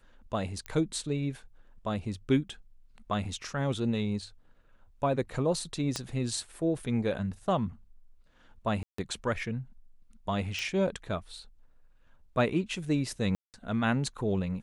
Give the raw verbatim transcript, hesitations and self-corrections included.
by his coat sleeve, by his boot, by his trouser knees, by the callosities of his forefinger and thumb, by his expression, by his shirt cuffs. By each of these things a man's calling